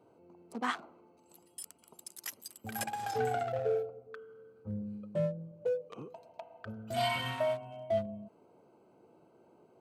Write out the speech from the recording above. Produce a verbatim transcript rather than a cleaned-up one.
走吧。